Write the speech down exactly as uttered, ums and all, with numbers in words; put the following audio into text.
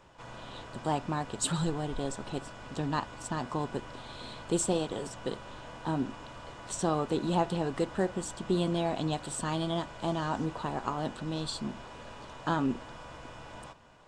The black market's really what it is. Okay, it's, they're not. It's not gold, but they say it is. But um, so that you have to have a good purpose to be in there, and you have to sign in and out and require all information. Um,